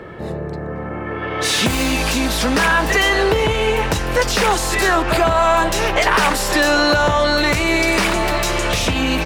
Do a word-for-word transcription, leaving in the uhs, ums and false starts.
She keeps reminding me that you're still gone and I'm still lonely. She